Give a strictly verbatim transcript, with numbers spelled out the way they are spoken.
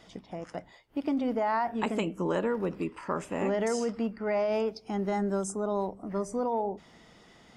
picture tape, but you can do that. You I can, think glitter would be perfect. Glitter would be great, and then those little those little